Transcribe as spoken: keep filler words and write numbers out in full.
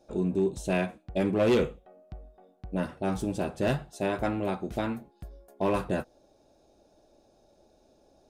untuk save employer. Nah, langsung saja saya akan melakukan olah data.